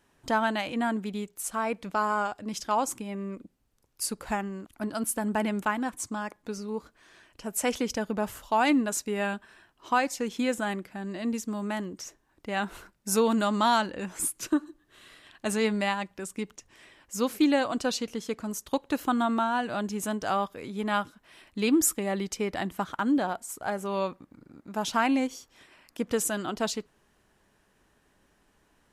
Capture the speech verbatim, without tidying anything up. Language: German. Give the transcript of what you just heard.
daran erinnern, wie die Zeit war, nicht rausgehen zu können und uns dann bei dem Weihnachtsmarktbesuch tatsächlich darüber freuen, dass wir heute hier sein können, in diesem Moment, der so normal ist. Also ihr merkt, es gibt so viele unterschiedliche Konstrukte von normal und die sind auch je nach Lebensrealität einfach anders. Also wahrscheinlich gibt es einen Unterschied.